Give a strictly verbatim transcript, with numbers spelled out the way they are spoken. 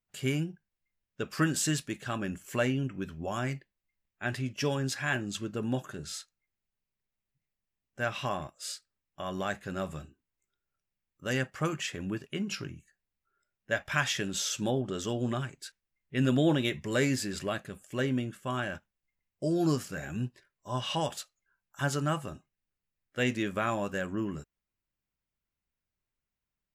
King, the princes become inflamed with wine, and he joins hands with the mockers. Their hearts are like an oven. They approach him with intrigue. Their passion smoulders all night. In the morning it blazes like a flaming fire. All of them are hot as an oven. They devour their rulers.